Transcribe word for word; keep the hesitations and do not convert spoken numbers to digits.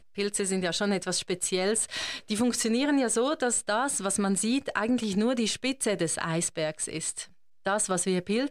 Pilze sind ja schon etwas Spezielles. Die funktionieren ja so, dass das, was man sieht, eigentlich nur die Spitze des Eisbergs ist. Das, was wir Pilze